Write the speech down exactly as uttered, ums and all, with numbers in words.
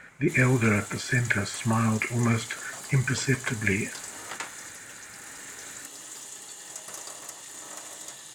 The elder at the center smiled almost imperceptibly.